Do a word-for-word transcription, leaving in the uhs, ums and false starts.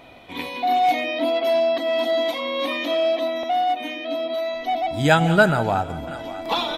Yang lana wagam